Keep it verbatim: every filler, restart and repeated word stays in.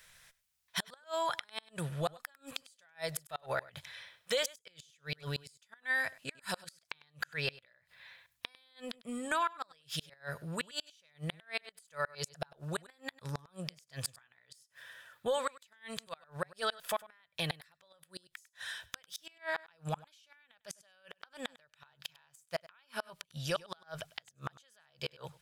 Hello and welcome to Strides Forward. This is Cherie Louise Turner, your host and creator. And normally here, we share narrated stories about women long-distance runners. We'll return to our regular format in a couple of weeks, but here I want to share an episode of another podcast that I hope you'll love as much as I do.